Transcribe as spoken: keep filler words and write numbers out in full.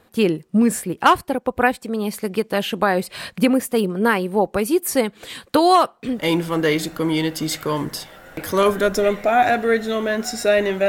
тель мыслей автора, поправьте меня, если где-то ошибаюсь, где мы стоим на его позиции, то... Een van deze communities komt. Ik geloof dat er een paar Aboriginal mensen zijn in